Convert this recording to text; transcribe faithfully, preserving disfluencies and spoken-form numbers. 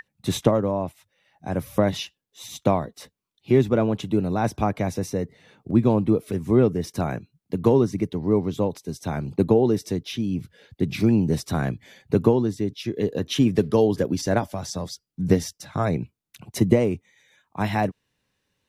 to start off at a fresh start. Here's what I want you to do. In the last podcast, I said, we're going to do it for real this time. The goal is to get the real results this time. The goal is to achieve the dream this time. The goal is to achieve the goals that we set out for ourselves this time. Today, I had